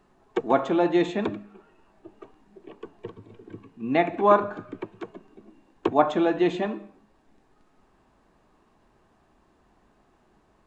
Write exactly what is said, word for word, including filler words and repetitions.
virtualization, network virtualization,